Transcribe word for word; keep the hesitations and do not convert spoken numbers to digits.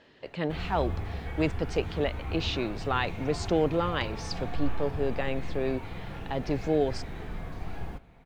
It can help with particular issues like restored lives for people who are going through a divorce.